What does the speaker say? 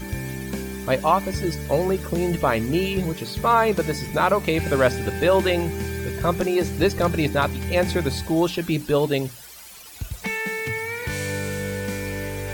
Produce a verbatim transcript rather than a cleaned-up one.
My office is only cleaned by me, which is fine, but this is not okay for the rest of the building. The company is, this company is not the answer. The school should be building